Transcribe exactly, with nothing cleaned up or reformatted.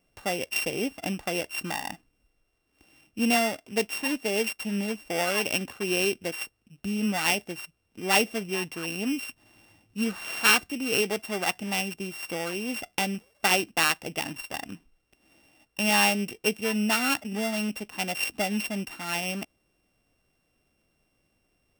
play it safe and play it small. You know, the truth is, to move forward and create this beam life, this life of your dreams, you have to be able to recognize these stories and fight back against them. And if you're not willing to kind of spend some time